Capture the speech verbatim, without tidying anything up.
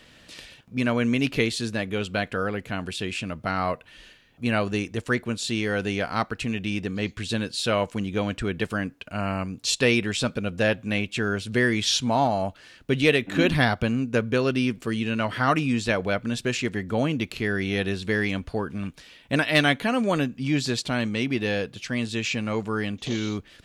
You know, in many cases, that goes back to our earlier conversation about, you know, the, the frequency or the opportunity that may present itself when you go into a different um, state or something of that nature is very small, but yet it could happen. The ability for you to know how to use that weapon, especially if you're going to carry it, is very important. And and I kind of want to use this time maybe to, to transition over into